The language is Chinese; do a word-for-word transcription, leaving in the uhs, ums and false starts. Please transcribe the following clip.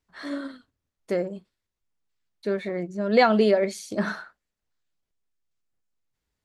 对，就是就量力而行。